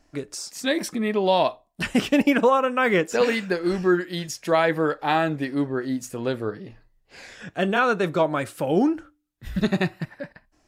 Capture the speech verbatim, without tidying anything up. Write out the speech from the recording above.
nuggets. Snakes can eat a lot. They can eat a lot of nuggets. They'll eat the Uber Eats driver and the Uber Eats delivery. And now that they've got my phone,